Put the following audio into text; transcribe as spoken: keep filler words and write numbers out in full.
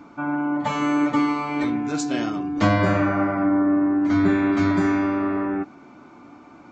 This down.